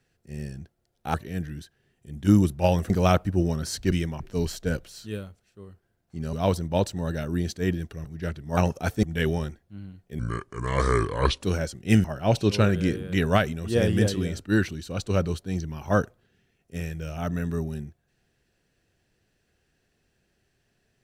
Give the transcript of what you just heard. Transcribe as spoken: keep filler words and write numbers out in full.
and Mark Andrews, and dude was balling. I think a lot of people want to skip him up those steps. Yeah, for sure. You know, I was in Baltimore. I got reinstated and put on. We drafted Mark. I think day one, mm-hmm. and, and I had I still had some envy heart. I was still oh, trying to get yeah, yeah. get right. You know, what I'm yeah, saying yeah, mentally yeah. and spiritually. So I still had those things in my heart. And uh, I remember when